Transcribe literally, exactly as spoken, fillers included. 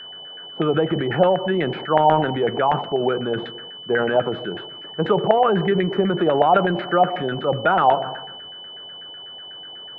so that they could be healthy and strong and be a gospel witness there in Ephesus. And so Paul is giving Timothy a lot of instructions about